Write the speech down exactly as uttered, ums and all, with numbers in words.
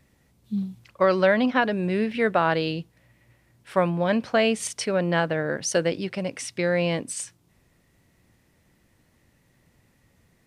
Mm. Or learning how to move your body from one place to another so that you can experience